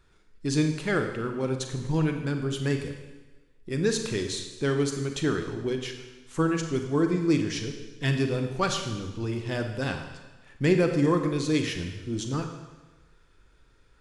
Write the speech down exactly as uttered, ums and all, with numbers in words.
is in character what its component members make it. In this case, there was the material which, furnished with worthy leadership, and it unquestionably had that, made up the organization whose not